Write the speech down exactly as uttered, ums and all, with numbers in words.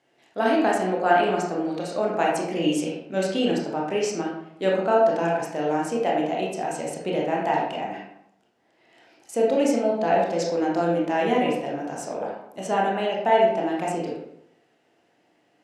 Lahikaisen mukaan ilmastonmuutos on paitsi kriisi, myös kiinnostava prisma, jonka kautta tarkastellaan sitä, mitä itse asiassa pidetään tärkeänä. Sen tulisi muuttaa yhteiskunnan toimintaa järjestelmätasolla ja saada meidät päivittämään käsity-